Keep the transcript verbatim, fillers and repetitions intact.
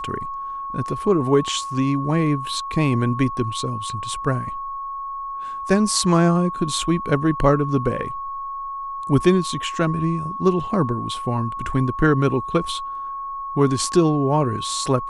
at the foot of which the waves came and beat themselves into spray. Thence my eye could sweep every part of the bay. Within its extremity a little harbor was formed between the pyramidal cliffs, where the still waters slept